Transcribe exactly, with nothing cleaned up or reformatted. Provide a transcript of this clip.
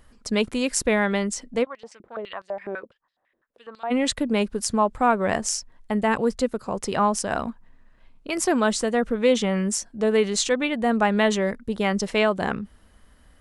to make the experiment, they were disappointed of their hope, for the miners could make but small progress, and that with difficulty also, insomuch that their provisions, though they distributed them by measure, began to fail them.